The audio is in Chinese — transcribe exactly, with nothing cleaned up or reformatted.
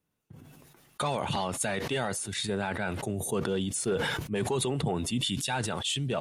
高尔号在第二次世界大战共获得一次美国总统集体嘉奖勋表